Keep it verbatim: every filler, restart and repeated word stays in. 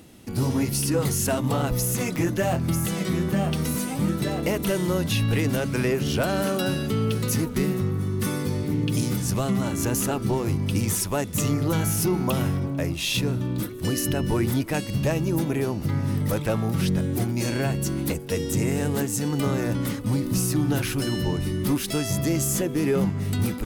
Думай все сама всегда, всегда, всегда. Эта ночь принадлежала тебе. И звала за собой, и сводила с ума. А еще мы с тобой никогда не умрем, потому что умирать — это дело земное. Мы всю нашу любовь, ту, что здесь соберем, не